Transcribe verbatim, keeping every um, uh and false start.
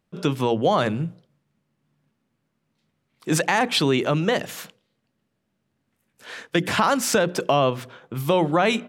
of the one is actually a myth. The concept of the right